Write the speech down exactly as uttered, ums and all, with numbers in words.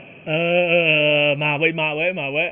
เออเออมาไว้มาไว้มาไว้